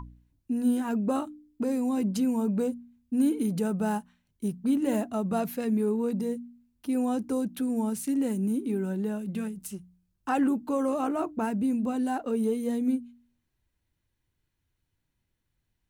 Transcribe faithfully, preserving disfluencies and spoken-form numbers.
ni a gbọ́ pé wọ́n jí wọn gbé ní ìjọba ìbílẹ̀ Ọbáfẹ́mi Ọwọ́dé kí wọ́n tó tú wọn sílẹ̀ ní ìrọ̀lẹ́ ọjọ́ Ẹtì. Alukoro ọlọ́pàá Bímbọ́lá Oyèyẹmí